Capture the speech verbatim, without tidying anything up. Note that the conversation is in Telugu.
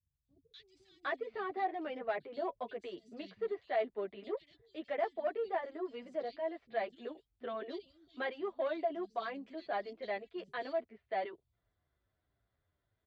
అతి సాధారణమైన వాటిలో ఒకటి మిక్స్డ్ స్టైల్ పోటీలు. ఇక్కడ పోటీదారులు వివిధ రకాల స్ట్రైక్లు, త్రోలు మరియు హోల్డలు పాయింట్లు సాధించడానికి అనువర్తిస్తారు.